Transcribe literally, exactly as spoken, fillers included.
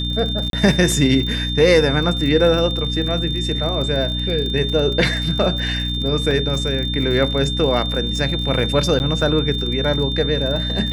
sí, sí, de menos te hubiera dado otra opción más difícil, ¿no? O sea, sí. de todo, no, no sé, no sé, que le hubiera puesto aprendizaje por refuerzo, de menos algo que tuviera algo que ver, ¿verdad?